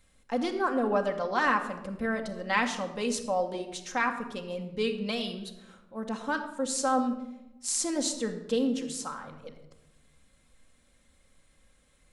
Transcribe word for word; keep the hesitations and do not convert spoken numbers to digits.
I did not know whether to laugh and compare it to the National Baseball League's trafficking in big names or to hunt for some sinister danger sign in it.